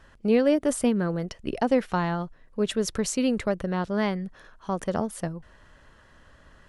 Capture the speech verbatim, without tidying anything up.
Nearly at the same moment, the other file, which was proceeding toward the Madeleine, halted also.